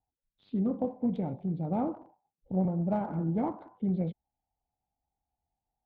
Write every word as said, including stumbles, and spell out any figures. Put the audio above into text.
Si no pot pujar fins a dalt, romandrà al lloc fins a